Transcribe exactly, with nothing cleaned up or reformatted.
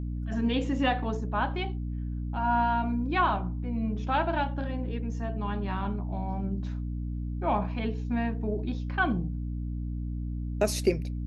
Also nächstes Jahr große Party. Ähm, ja, bin Steuerberaterin eben seit neun Jahren und ja, helfe, wo ich kann. Das stimmt.